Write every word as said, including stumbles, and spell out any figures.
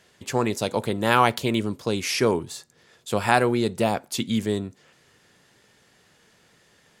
twenty, it's like, okay, now I can't even play shows. So how do we adapt to even